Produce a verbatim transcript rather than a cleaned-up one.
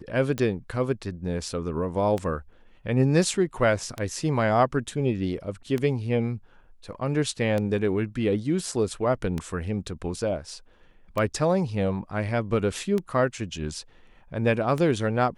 evident covetousness of the revolver, and in this request I see my opportunity of giving him to understand that it would be a useless weapon for him to possess, by telling him I have but a few cartridges, and that others are not